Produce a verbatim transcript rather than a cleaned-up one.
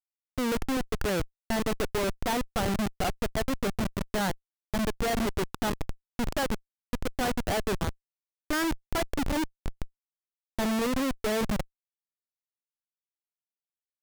looking at the grave, and as it were satisfying himself that everything had been done, and the bread had been crumbled, he suddenly, to the surprise of everyone, turned quite completely, and made his way